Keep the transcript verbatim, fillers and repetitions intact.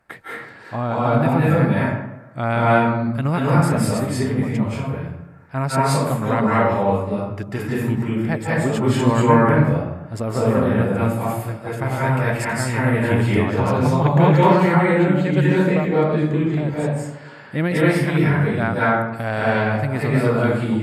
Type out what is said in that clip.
I, I never, never met. Um, and all that kind of stuff is really enjoyable. And I started on the rabbit hole of the different blue pets, which ones do I remember? As I've read, I found out that cats carry energy. I was like, oh my god, I never think about these blue pets. It makes me happy that, uh, I think it's a Loki